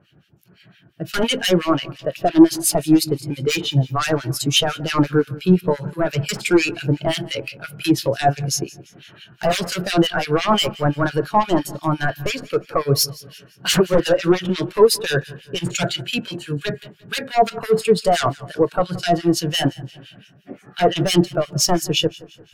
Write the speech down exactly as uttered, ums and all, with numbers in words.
I find it ironic that feminists have used intimidation and violence to shout down a group of people who have a history of an ethic of peaceful advocacy. I also found it ironic when one of the comments on that Facebook post, uh, where the original poster instructed people to rip, rip all the posters down that were publicizing this event, an event about the censorship